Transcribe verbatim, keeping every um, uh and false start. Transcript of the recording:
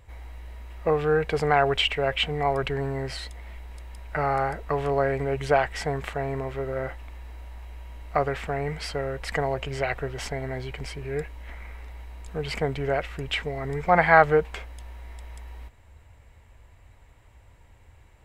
over. It doesn't matter which direction, all we're doing is uh, overlaying the exact same frame over the other frame, so it's going to look exactly the same as you can see here. We're just going to do that for each one. We want to have it